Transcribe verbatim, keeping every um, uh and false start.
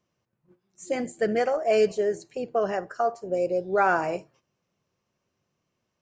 Since the Middle Ages people have cultivated rye.